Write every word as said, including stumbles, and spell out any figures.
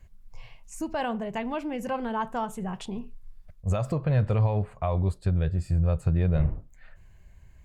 Super, Ondrej, tak môžeme ísť rovno na to, asi začni. Zastúpenie trhov v auguste dvetisícdvadsaťjeden.